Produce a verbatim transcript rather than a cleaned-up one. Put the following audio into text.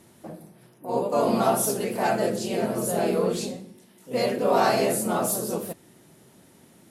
O pão nosso de cada dia nos dai hoje, perdoai as nossas ofensas,